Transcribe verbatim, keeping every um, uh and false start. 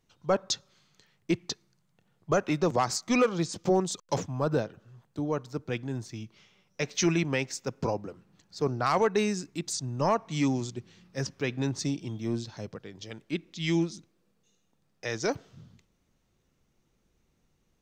But it but the vascular response of mother towards the pregnancy actually makes the problem. So nowadays it's not used as pregnancy induced hypertension. It used as a